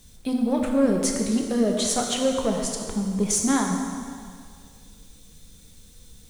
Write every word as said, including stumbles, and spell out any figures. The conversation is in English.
In what words could he urge such a request upon this man?